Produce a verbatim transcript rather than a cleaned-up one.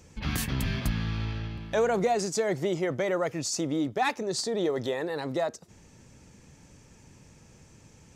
Hey, what up guys, it's Eric V here, Beta Records T V, back in the studio again, and I've got